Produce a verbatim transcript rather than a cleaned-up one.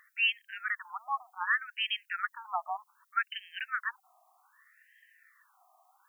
அவரது முன்னோடி ஜலாலுதீனின் தமக்கல் மகன் மற்றும் மருமகன்